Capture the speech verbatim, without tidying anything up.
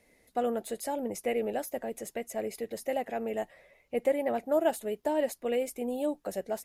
palunud Sotsiaalministeeriumi lastekaitsespetsialist ütles Telegramile, et erinevalt Norrast või Itaaliast pole Eesti nii jõukas, et last